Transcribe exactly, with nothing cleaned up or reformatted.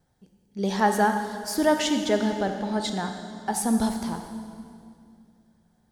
लिहाजा सुरक्षित जगह पर पहुंचना असंभव था।